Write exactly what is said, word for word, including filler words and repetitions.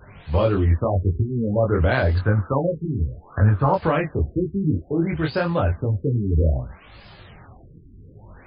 Buttery soft premium leather bags than so much more, and it's all priced at fifty to eighty percent less than Simeon.